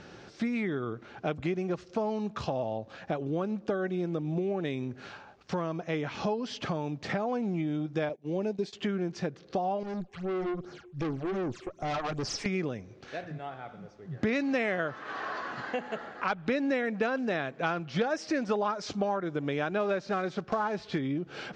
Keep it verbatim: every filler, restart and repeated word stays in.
fear of getting a phone call at one thirty in the morning from a host home telling you that one of the students had fallen through the roof uh, or the ceiling. That did not happen this weekend. Been there. I've been there and done that. Um, Justin's a lot smarter than me. I know that's not a surprise to you,